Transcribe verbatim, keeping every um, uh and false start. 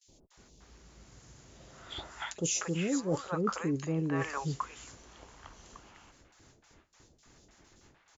почему закрытой и далекой